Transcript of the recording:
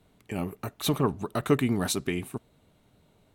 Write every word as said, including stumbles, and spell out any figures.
you know, a, some kind of a cooking recipe for